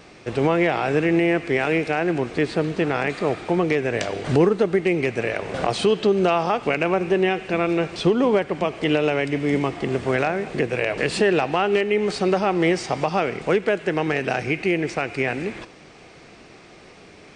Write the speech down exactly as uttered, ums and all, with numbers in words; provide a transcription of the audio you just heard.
එතුමාගේ ආදරණීය පියාගේ කාලේ වෘත්තීය සමිති නායක ඔක්කොම ගෙදර යවුවා. බුරුත පිටින් ගෙදර යවුවා. අසූ තුන් දහසක් වැඩවර්ධනයක් කරන්න සුළු වැටුපක් ඉල්ලලා වැඩිවීමක් ඉල්ලපු වෙලාවේ ගෙදර යවුවා. එසේ ලබා ගැනීම සඳහා මේ සභාවේ ওই පැත්තේ මම එදා හිටිය නිසා කියන්නේ